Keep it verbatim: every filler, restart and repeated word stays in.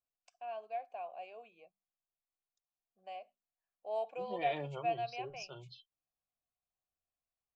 Ah, lugar tal. Aí eu ia, né? Ou pro lugar É, que tiver na realmente, minha mente. interessante.